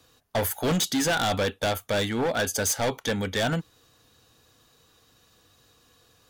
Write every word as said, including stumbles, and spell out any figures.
Aufgrund dieser Arbeit darf Bayeux als das Haupt der modernen